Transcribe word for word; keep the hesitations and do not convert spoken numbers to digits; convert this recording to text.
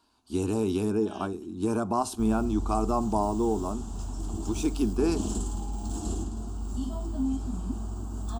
Yere yere yere basmayan, yukarıdan bağlı olan bu şekilde